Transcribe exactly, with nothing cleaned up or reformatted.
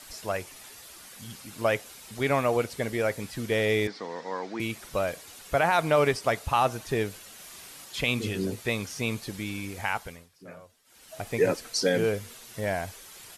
It's like, like we don't know what it's going to be like in two days or, or a week, but but I have noticed like positive changes mm-hmm. and things seem to be happening. So I think yep, it's same. good. Yeah.